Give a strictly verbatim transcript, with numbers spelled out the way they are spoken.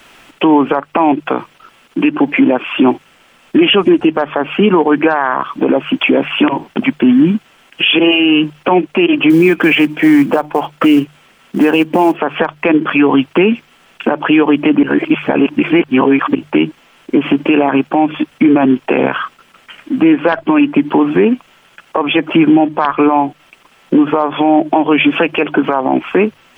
aux attentes des populations. Les choses n'étaient pas faciles au regard de la situation du pays. J'ai tenté du mieux que j'ai pu d'apporter des réponses à certaines priorités. La priorité des priorités, et c'était la réponse humanitaire. Des actes ont été posés. Objectivement parlant, nous avons enregistré quelques avancées,